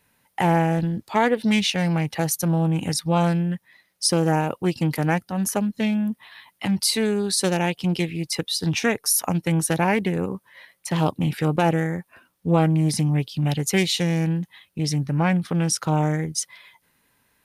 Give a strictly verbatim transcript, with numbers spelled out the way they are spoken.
And part of me sharing my testimony is one, so that we can connect on something, and two, so that I can give you tips and tricks on things that I do to help me feel better when using Reiki meditation, using the mindfulness cards.